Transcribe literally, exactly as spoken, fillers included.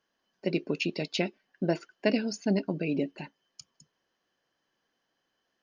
Tedy počítače, bez kterého se neobejdete.